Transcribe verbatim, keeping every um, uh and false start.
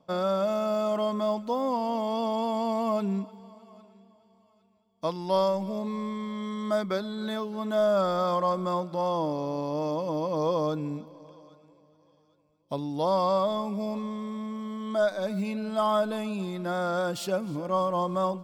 رمضان اللهم بلغنا رمضان اللهم أهل علينا شهر رمضان